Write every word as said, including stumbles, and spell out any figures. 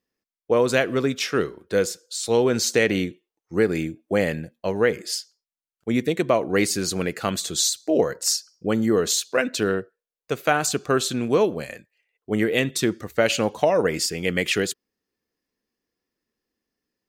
Well, is that really true? Does slow and steady really win a race? When you think about races when it comes to sports, when you're a sprinter, the faster person will win. When you're into professional car racing and make sure it's